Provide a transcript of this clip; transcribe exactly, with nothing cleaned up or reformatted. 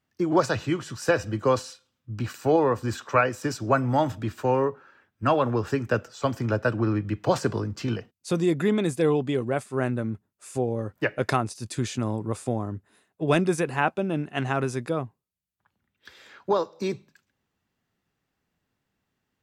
it was a huge success because before of this crisis, one month before, no one will think that something like that will be possible in Chile. So the agreement is there will be a referendum for yeah. a constitutional reform. When does it happen and, and how does it go? Well, it